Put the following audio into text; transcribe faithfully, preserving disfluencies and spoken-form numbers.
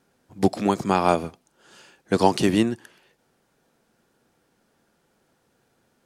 Beaucoup moins que Marave. Le grand Kevin